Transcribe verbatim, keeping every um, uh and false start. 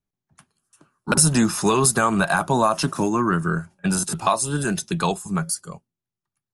Residue flows down the Apalachicola River and is deposited into the Gulf of Mexico.